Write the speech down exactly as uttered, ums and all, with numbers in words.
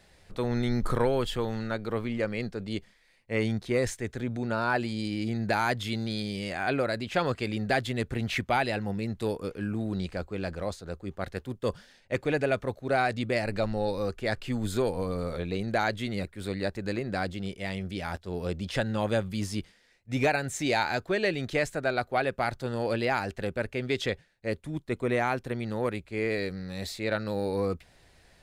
Un incrocio, un aggrovigliamento di eh, inchieste, tribunali, indagini. Allora, diciamo che l'indagine principale, al momento eh, l'unica, quella grossa da cui parte tutto, è quella della Procura di Bergamo, eh, che ha chiuso eh, le indagini, ha chiuso gli atti delle indagini e ha inviato eh, diciannove avvisi di garanzia. Quella è l'inchiesta dalla quale partono le altre, perché invece eh, tutte quelle altre minori che mh, si erano